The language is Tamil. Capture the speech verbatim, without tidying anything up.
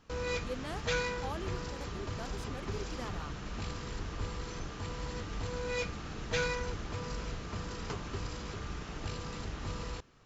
என்ன ஹாலிவுட் படத்தில் தனுஷ் நடித்திருக்கிறாரா?